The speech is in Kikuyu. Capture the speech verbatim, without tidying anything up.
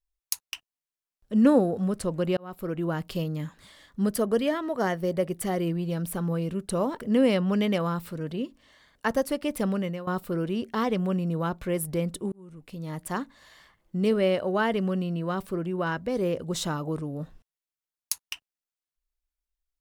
No mũtongoria wa bũrũri wa Kenya. Mũtongoria mũgathe Ndagĩtarĩ William Samoei Ruto nĩwe mũnene wa bũrũri. Atatuĩkĩte mũnene wa bũrũri arĩ mũnini wa President Uhuru Kenyatta. Nĩwe warĩ mũnini wa bũrũri wa mbere gũcagũrwo.